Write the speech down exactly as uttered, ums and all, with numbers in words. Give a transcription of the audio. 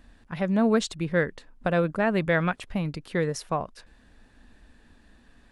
I have no wish to be hurt, but I would gladly bear much pain to cure this fault.